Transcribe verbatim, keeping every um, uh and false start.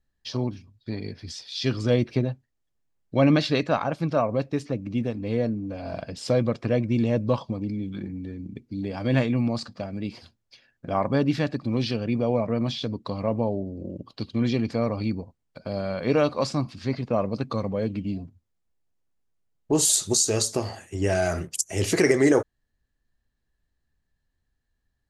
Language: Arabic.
شغل في في الشيخ زايد كده. وانا ماشي لقيت، عارف انت العربيات تسلا الجديده اللي هي ال- السايبر تراك دي، اللي هي الضخمه دي، اللي, اللي اللي عاملها ايلون ماسك بتاع امريكا. العربيه دي فيها تكنولوجيا غريبه قوي، العربيه ماشيه بالكهرباء والتكنولوجيا اللي فيها رهيبه. آه ايه رايك اصلا في فكره العربيات الكهربائيه الجديده؟ بص بص يا اسطى، هي هي الفكره جميله